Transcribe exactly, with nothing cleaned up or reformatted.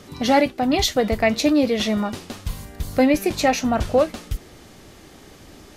Жарить, помешивая до окончания режима. Поместить в чашу морковь,